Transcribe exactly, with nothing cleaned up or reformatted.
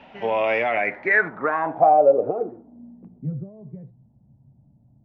Boy, all right, give Grandpa a little hug. You go get...